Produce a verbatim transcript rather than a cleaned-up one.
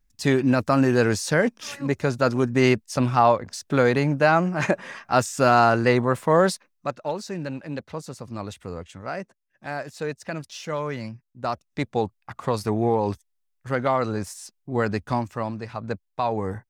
to not only the research, because that would be somehow exploiting them as a labor force, but also in the in the process of knowledge production, right? Uh, so it's kind of showing that people across the world, regardless where they come from, they have the power